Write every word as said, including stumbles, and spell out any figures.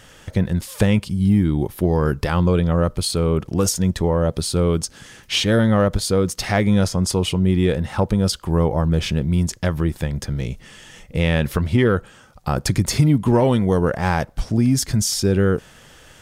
And thank you for downloading our episode, listening to our episodes, sharing our episodes, tagging us on social media, and helping us grow our mission. It means everything to me. And from here, uh, to continue growing where we're at, please consider